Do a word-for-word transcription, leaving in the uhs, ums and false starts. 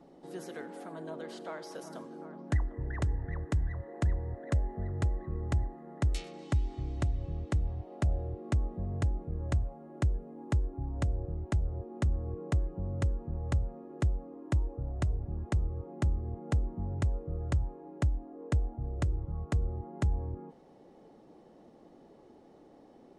visitor from another star system.